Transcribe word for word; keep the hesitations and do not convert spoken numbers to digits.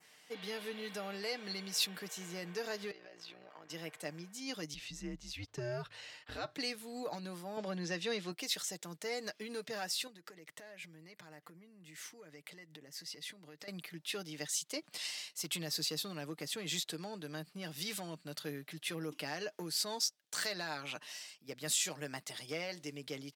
Et bienvenue dans l'E M, l'émission quotidienne de Radio Évasion, en direct à midi, rediffusée à dix-huit heures. Rappelez-vous, en novembre, nous avions évoqué sur cette antenne une opération de collectage menée par la commune du Fou avec l'aide de l'association Bretagne Culture Diversité. C'est une association dont la vocation est justement de maintenir vivante notre culture locale au sens très large. Il y a bien sûr le matériel, des mégalithes